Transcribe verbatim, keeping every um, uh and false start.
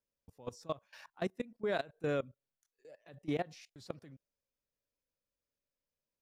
forth. So I think we're at the at the edge to something